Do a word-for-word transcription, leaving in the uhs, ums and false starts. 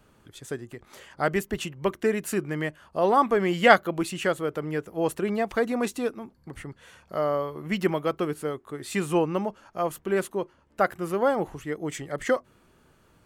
все садики, обеспечить бактерицидными лампами. Якобы сейчас в этом нет острой необходимости. Ну, в общем, э, видимо, готовится к сезонному э, всплеску так называемых, уж я очень общо,